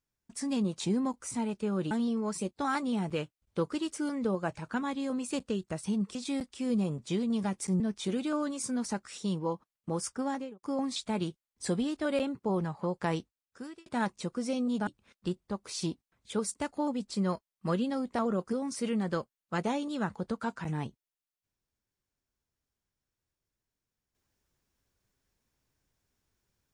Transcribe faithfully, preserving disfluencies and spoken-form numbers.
常に注目されており、団員オセトアニアで独立運動が高まりを見せていたせんきゅうひゃくじゅうきゅうねんじゅうにがつのチュルリョーニスの作品をモスクワで録音したり、ソビエト連邦の崩壊、クーデター直前に立徳し、ショスタコービチの森の歌を録音するなど、話題には事欠かない。